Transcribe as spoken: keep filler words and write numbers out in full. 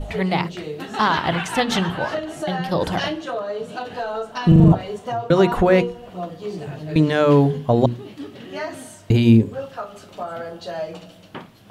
her neck, uh, an extension cord, and killed her. Really quick, we know a lot. He